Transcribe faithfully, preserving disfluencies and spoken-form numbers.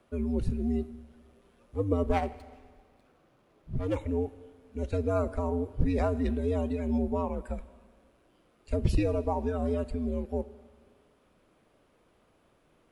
المسلمين. أما بعد، فنحن نتذاكر في هذه الليالي المباركة تفسير بعض آيات من القرآن.